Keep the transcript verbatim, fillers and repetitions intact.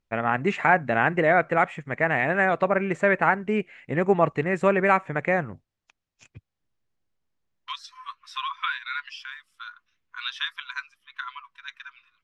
انا ما عنديش حد، انا عندي لعيبه ما بتلعبش في مكانها، يعني انا يعتبر اللي ثابت عندي انيجو مارتينيز هو اللي بيلعب في مكانه. بص هو بصراحة يعني أنا مش شايف، أنا شايف اللي هانز فليك عمله كده كده من